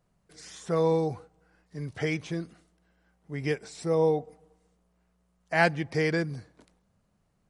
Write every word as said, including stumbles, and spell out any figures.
So impatient. We get so agitated.